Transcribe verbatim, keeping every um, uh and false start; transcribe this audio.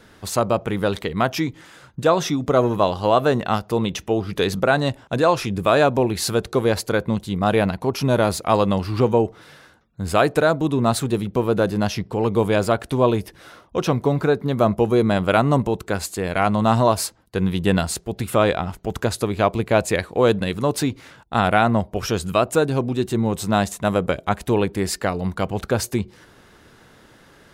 Saba pri Veľkej Mači, ďalší upravoval hlaveň a tlmič použitej zbrane a ďalší dvaja boli svedkovia stretnutí Mariana Kočnera s Alenou Žužovou. Zajtra budú na súde vypovedať naši kolegovia z Aktualit. O čom konkrétne vám povieme v rannom podcaste Ráno na hlas. Ten vyjde na Spotify a v podcastových aplikáciách o jednej v noci a ráno po šesť dvadsať ho budete môcť nájsť na webe aktuality bodka es ká lomka podcasty.